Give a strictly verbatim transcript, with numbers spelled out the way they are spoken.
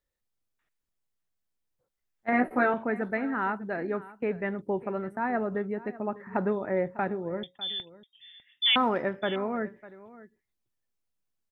É, foi uma coisa bem rápida. E eu fiquei vendo o povo falando assim, ah, ela devia ter colocado é, Firework. Não, é Firework.